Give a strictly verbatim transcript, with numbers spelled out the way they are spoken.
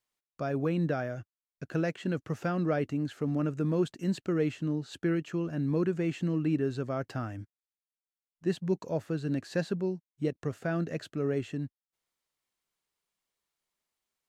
by Wayne Dyer, a collection of profound writings from one of the most inspirational, spiritual, and motivational leaders of our time. This book offers an accessible, yet profound exploration